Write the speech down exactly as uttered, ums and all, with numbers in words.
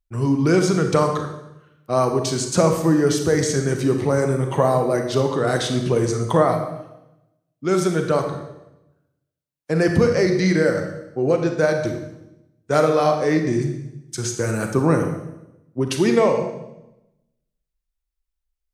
who lives in a dunker, uh, which is tough for your spacing if you're playing in a crowd like Joker actually plays in a crowd. Lives in a dunker. And they put A D there. Well, what did that do? That allowed A D to stand at the rim, which we know